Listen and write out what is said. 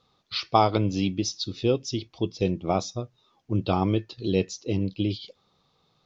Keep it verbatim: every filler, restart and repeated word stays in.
sparen Sie bis zu vierzig Prozent Wasser und damit letztendlich